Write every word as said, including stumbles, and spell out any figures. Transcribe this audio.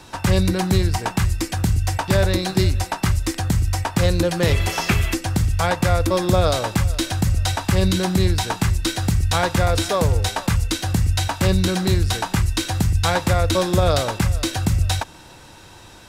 in the music, getting deep in the mix. I got the love in the music. I got soul in the music. I got the love.